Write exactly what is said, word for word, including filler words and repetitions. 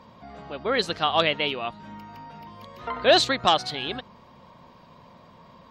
Wait, where is the car? Okay, there you are. Go to Street Pass team.